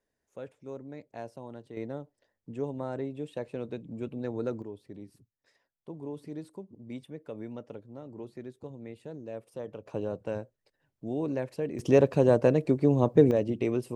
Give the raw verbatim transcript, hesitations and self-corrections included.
First floor में ऐसा होना चाहिए ना, जो हमारी जो सेक्शन होते हैं, जो तुमने बोला ग्रोसरीज, तो ग्रोसरीज को बीच में कभी मत रखना। ग्रोसरीज को हमेशा लेफ्ट साइड रखा जाता है। वो लेफ्ट साइड इसलिए रखा जाता है ना, क्योंकि वहाँ पे वेजिटेबल्स